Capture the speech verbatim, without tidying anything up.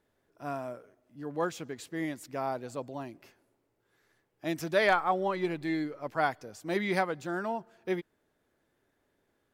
uh, your worship experience guide is a blank. And today I, I want you to do a practice. Maybe you have a journal. If you